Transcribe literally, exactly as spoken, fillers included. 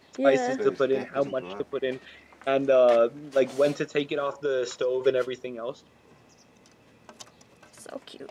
spices yeah. to put in, how much to put in, and uh, like when to take it off the stove and everything else. So cute.